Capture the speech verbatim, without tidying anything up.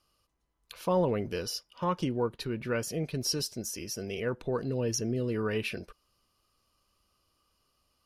Following this, Hockey worked to address inconsistencies in the airport noise amelioration program.